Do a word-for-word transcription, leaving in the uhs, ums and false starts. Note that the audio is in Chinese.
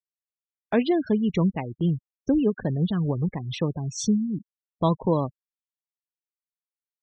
而任何一种改变都有可能让我们感受到新意，包括